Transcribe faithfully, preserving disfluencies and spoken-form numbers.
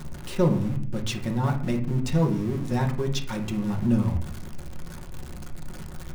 Kill me, but you cannot make me tell you that which I do not know.